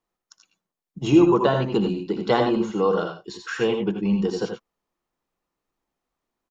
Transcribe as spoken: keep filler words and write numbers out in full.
Geobotanically, the Italian flora is shared between the Sir.